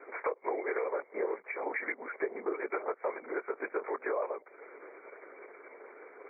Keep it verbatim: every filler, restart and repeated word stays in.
statnou irelevantního, čehož vyústění byl jeden samit, kde se sice fotila nad